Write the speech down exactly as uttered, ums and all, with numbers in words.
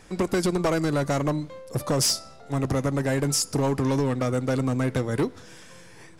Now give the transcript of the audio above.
പ്രത്യേകിച്ചൊന്നും പറയുന്നില്ല, കാരണം ഓഫ് കോഴ്സ് മോൻ്റെ ബ്രദറിൻ്റെ ഗൈഡൻസ് ത്രൂ ഔട്ട് ഉള്ളതുകൊണ്ട് അതെന്തായാലും നന്നായിട്ടേ വരൂ.